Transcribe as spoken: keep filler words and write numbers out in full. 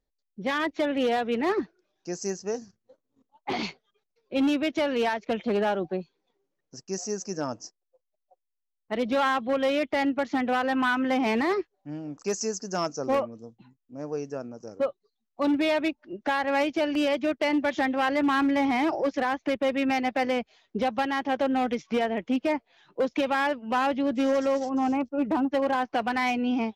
जांच चल रही है अभी ना। किस चीज पे? इन्हीं पे चल रही है आजकल, ठेकेदारों पे। किस चीज की जांच? अरे जो आप बोले ये टेन परसेंट वाले मामले हैं ना। हम्म किस चीज की जांच चल रही है? मतलब मैं वही जानना चाह रहा हूँ। तो उन पे अभी कार्रवाई चल रही है। जो टेन परसेंट वाले मामले हैं उस रास्ते पे भी मैंने पहले जब बना था तो नोटिस दिया था, ठीक है। उसके बाद बावजूद भी वो लोग उन्होंने कोई ढंग से वो रास्ता बनाया नहीं है।